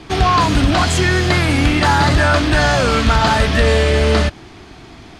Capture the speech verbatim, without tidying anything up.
Want and what you need, I don't know, my dear.